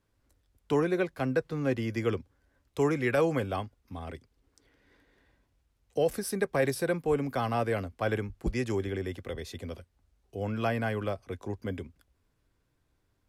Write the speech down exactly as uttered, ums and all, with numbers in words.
തൊഴിലുകൾ കണ്ടെത്തുന്ന രീതികളും തൊഴിലിടവുമെല്ലാം മാറി. ഓഫീസിന്റെ പരിസരം പോലും കാണാതെയാണ് പലരും പുതിയ ജോലികളിലേക്ക് പ്രവേശിക്കുന്നത്. ഓൺലൈനായുള്ള റിക്രൂട്ട്മെന്റും